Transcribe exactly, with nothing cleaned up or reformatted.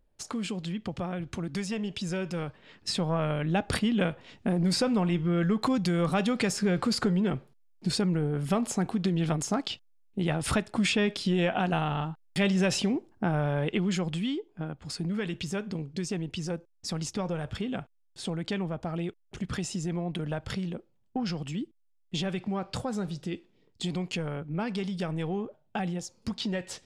Parce qu'aujourd'hui, pour, pour le deuxième épisode sur euh, l'April, euh, nous sommes dans les locaux de Radio Cause Commune. Nous sommes le vingt-cinq août deux mille vingt-cinq. Il y a Fred Couchet qui est à la réalisation. Euh, et aujourd'hui, euh, pour ce nouvel épisode, donc deuxième épisode sur l'histoire de l'April, sur lequel on va parler plus précisément de l'April aujourd'hui, j'ai avec moi trois invités. J'ai donc euh, Magali Garnero, alias Bouquinette,